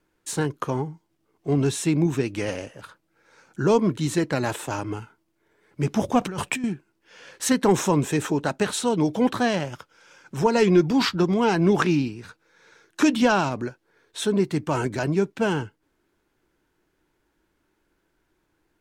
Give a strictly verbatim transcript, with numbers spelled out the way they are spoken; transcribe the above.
Cinq ans, on ne s'émouvait guère. L'homme disait à la femme « Mais pourquoi pleures-tu ? Cet enfant ne fait faute à personne, au contraire. Voilà une bouche de moins à nourrir. Que diable ! Ce n'était pas un gagne-pain. »